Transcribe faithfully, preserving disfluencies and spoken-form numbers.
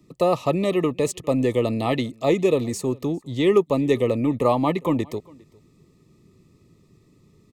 ಭಾರತ ಹನ್ನೆರಡು ಟೆಸ್ಟ್ ಪಂದ್ಯಗಳನ್ನಾಡಿ ಐದರಲ್ಲಿ ಸೋತು ಏಳು ಪಂದ್ಯಗಳನ್ನು ಡ್ರಾ ಮಾಡಿಕೊಂಡಿತು.